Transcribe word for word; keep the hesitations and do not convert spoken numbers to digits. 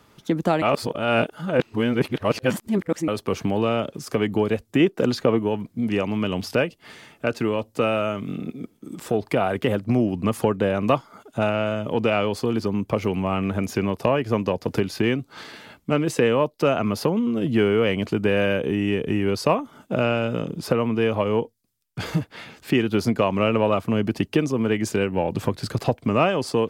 ikke betaling. Ja, så er det spørsmålet, skal vi gå rett dit, eller skal vi gå via noen mellomsteg? Jeg tror at uh, folket er ikke helt modne for det enda. Uh, og det er jo også litt sånn personvernhensyn å ta, ikke sant, datatilsyn. Men vi ser jo at Amazon gjør jo egentlig det i, i U S A, uh, selv om de har jo fire tusen kameraer eller hva det er for noe i butikken som registrerer hva du faktisk har tatt med deg, og så